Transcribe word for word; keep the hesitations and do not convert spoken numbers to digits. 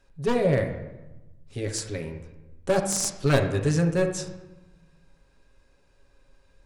"There!" he exclaimed. "That's splendid, isn't it?"